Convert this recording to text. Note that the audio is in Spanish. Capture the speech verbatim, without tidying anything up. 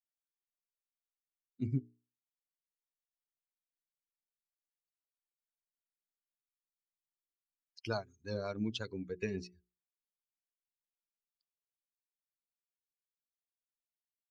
Ujú. Claro, debe haber mucha competencia.